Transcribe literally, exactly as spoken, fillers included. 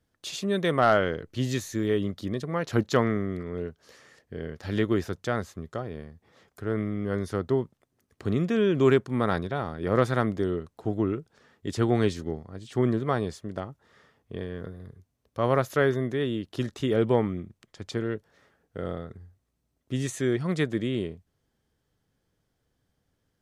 칠십 년대 말 비지스의 인기는 정말 절정을 예, 달리고 있었지 않습니까? 예. 그러면서도 본인들 노래뿐만 아니라 여러 사람들 곡을 제공해주고 아주 좋은 일도 많이 했습니다. 예, 바바라 스트라이샌드의 이 길티 앨범 자체를 어, 비지스 형제들이